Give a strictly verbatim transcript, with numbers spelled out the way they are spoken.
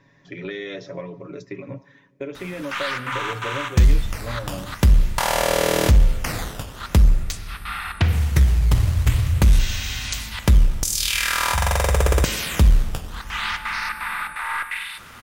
su iglesia o algo por el estilo, ¿no? Pero sí he notado muchas veces, por ejemplo, ellos no...